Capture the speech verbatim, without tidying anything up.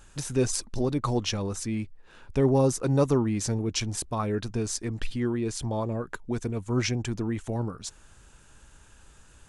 Is this political jealousy? There was another reason which inspired this imperious monarch with an aversion to the reformers.